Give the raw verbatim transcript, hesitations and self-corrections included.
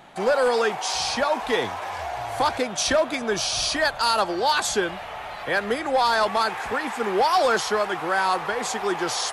Literally choking, fucking choking the shit out of Lawson. And meanwhile, Moncrief and Wallace are on the ground, basically just